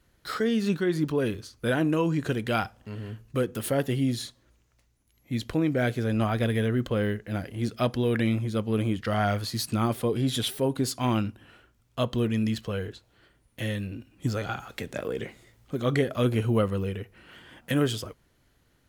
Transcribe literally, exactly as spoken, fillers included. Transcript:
crazy, crazy plays that I know he could have got. Mm-hmm. But the fact that he's he's pulling back, he's like, no, I got to get every player. And I, he's uploading, he's uploading his drives. He's not, fo- he's just focused on uploading these players. And he's like, I'll get that later. Like, I'll get, I'll get whoever later. And it was just like,